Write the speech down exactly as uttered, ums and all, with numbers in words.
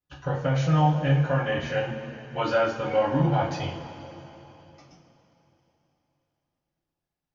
Professional incarnation was as the Maruha Team.